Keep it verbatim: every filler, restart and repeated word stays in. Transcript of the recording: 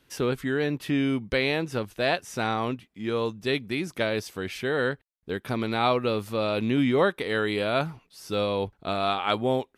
So if you're into bands of that sound, you'll dig these guys for sure. They're coming out of uh, New York area, so uh, I won't